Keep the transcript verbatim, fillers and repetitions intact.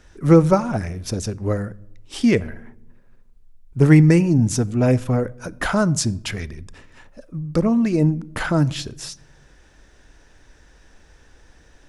revives, as it were, here. The remains of life are concentrated, but only in conscious,